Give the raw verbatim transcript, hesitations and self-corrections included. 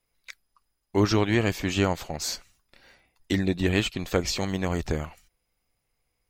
Aujourd'hui réfugié en France, il ne dirige qu'une faction minoritaire.